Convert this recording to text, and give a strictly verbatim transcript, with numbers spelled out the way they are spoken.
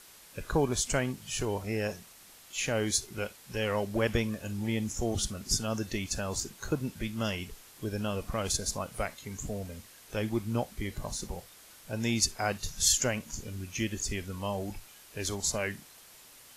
A cordless train saw here shows that there are webbing and reinforcements and other details that couldn't be made with another process like vacuum forming. They would not be possible, and these add to the strength and rigidity of the mould. There's also